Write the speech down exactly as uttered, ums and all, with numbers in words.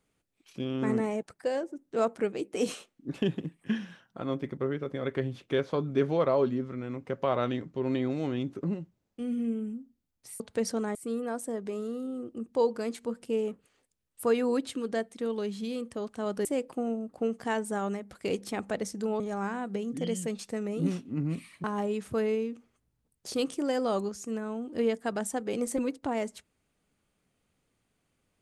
Mas na Sim. época eu aproveitei. Ah, não, tem que aproveitar. Tem hora que a gente quer só devorar o livro, né? Não quer parar nem- por nenhum momento. Uhum. Outro personagem, sim, nossa, é bem empolgante porque foi o último da trilogia, então eu tava doida pra ser com, com o casal, né? Porque tinha aparecido um homem lá, bem interessante Ixi. também. Uhum, uhum. Aí foi. Tinha que ler logo, senão eu ia acabar sabendo. Ia ser muito paia, tipo,